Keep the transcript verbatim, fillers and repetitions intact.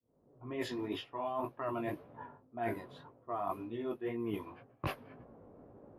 amazingly strong permanent magnets from neodymium.